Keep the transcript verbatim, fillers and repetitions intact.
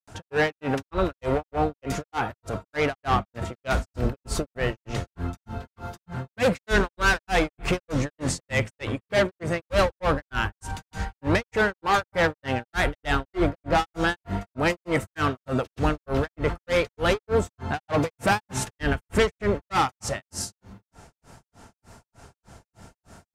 ready to monitor, they won't, won't get dry. It's a great option if you've got some good supervision. Make sure no matter how you killed your insects that you keep everything well organized. And make sure to mark everything and write it down where you got them at, when you found them, so that when we're ready to create labels, that'll be fast and efficient process.